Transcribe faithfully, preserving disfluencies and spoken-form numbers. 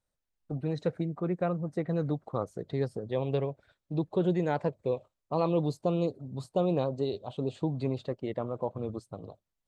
খুব জিনিসটা ফিল করি, কারণ হচ্ছে এখানে দুঃখ আছে। ঠিক আছে, যেমন ধরো দুঃখ যদি না থাকতো তাহলে আমরা বুঝতাম নি- বুঝতামই না যে আসলে সুখ জিনিসটা কি, এটা আমরা কখনোই বুঝতাম না।